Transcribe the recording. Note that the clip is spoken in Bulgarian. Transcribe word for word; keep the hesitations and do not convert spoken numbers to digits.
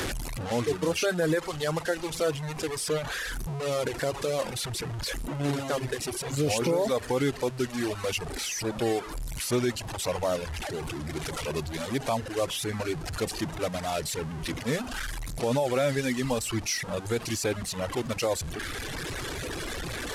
То просто е нелепо, няма как да оставят жените да са на реката осем седмици. Или там десет седмици. Защо? Може за първи път да ги умешат, защото съдейки по Survivor, което игрите крадат винаги, там когато са имали такъв тип племена и са еднотипни, по едно време винаги има свич на две-три седмици, някой от начало се